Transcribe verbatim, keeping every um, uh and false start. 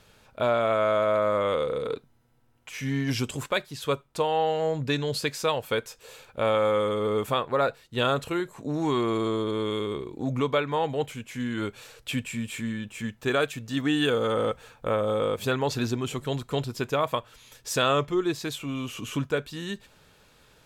Euh... Tu, je trouve pas qu'il soit tant dénoncé que ça en fait. Enfin euh, voilà, il y a un truc où euh, où globalement bon tu tu tu tu tu tu t'es là, tu te dis oui euh, euh, finalement c'est les émotions qui comptent, et cetera. Enfin c'est un peu laissé sous, sous sous le tapis.